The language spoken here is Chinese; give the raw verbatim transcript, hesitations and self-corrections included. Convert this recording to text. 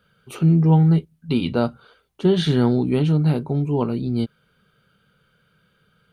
村庄内里的真实人物原生态工作了一年。